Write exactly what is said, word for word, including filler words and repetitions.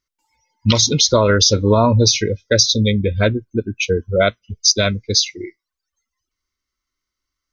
Muslim scholars have a long history of questioning the hadith literature throughout Islamic history.